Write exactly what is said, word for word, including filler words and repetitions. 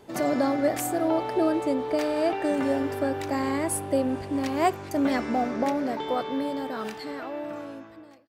ចូលដល់វគ្គស្រួលខ្លួនជាងគេគឺយើងធ្វើការ STEAM ផ្នែកសម្រាប់បងៗដែលគាត់មានអារម្មណ៍ថា